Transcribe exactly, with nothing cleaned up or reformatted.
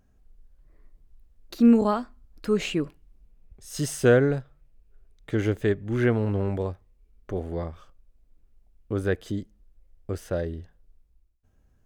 Kimura Toshio. Si seul que je fais bouger mon ombre pour voir. Ozaki Osai.